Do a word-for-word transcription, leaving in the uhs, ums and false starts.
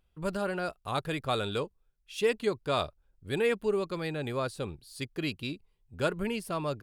గర్భధారణ ఆఖరి కాలంలో, షేక్ యొక్క వినయపూర్వకమైన నివాసం సిక్రీకి గర్భిణీ సామగ్రి